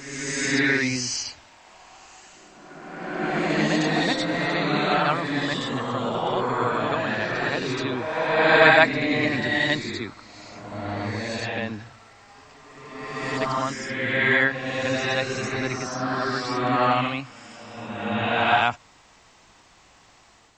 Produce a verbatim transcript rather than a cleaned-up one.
series. I mentioned, I mentioned, I don't know if you mentioned it from the book or where we're going next. We're headed to, back to the beginning, to the Pentateuch. Uh, we're going to spend six months here, Genesis, Exodus, Leviticus, Numbers, Deuteronomy. Uh,